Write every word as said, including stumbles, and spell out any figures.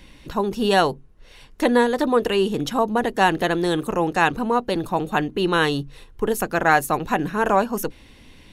ท่องเที่ยวคณะรัฐมนตรีเห็นชอบมาตรการการดำเนินโครงการเพื่อมอบเป็นของขวัญปีใหม่พุทธศักราชสองพันห้าร้อยหกสิบ